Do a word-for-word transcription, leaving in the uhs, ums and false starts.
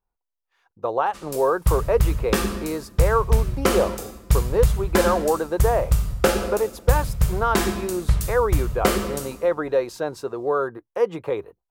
The Latin word for educate is erudio. From this we get our word of the day. But it's best not to use erudite in the everyday sense of the word educated.